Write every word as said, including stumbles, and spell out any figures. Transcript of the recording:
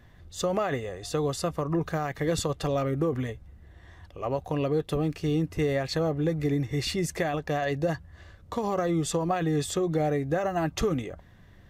Soomaaliya isagoo safar dhulka kaga soo tallaabay Dooble laba kun laba iyo tobankii intii ay al-shabaab la gelin heshiiska al-Qaacida ka hor ayuu Soomaaliya soo gaaray Daran Antonio